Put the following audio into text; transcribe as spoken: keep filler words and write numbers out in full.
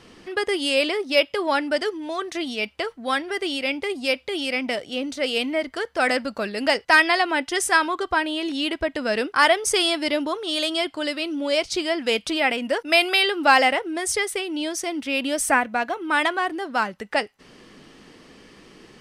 ஒன்பது ஏழு எட்டு ஒன்பது மூன்று எட்டு ஒன்பது இரண்டு எட்டு இரண்டு என்ற எண்ணிற்கு தொடர்பு கொள்ளுங்கள். தன்னலமற்ற சமூக பணியில் ஈடுபட்டு வரும் அறம் செய்ய விரும்பும் இளைஞர் குழுவின் முயற்சிகள் வெற்றியடைந்து மென்மேலும் வளர mister say news and radio சார்பாக மனமார்ந்த வாழ்த்துக்கள்.